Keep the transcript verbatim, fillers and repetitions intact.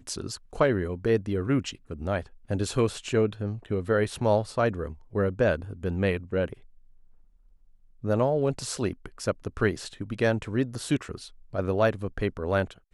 Quairio bade the Aruji good night, and his host showed him to a very small side room where a bed had been made ready. Then all went to sleep except the priest, who began to read the sutras by the light of a paper lantern.